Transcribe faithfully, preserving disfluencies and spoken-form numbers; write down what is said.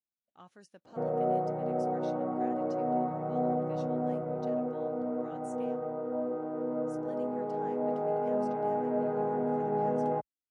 offers the public an intimate expression of gratitude in her well-known visual language at a bold, broad scale, splitting her time between Amsterdam and New York for the past